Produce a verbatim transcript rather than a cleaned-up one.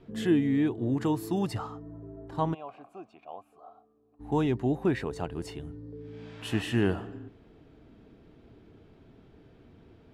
至于梧州苏家，他们要是自己找死，我也不会手下留情。只是……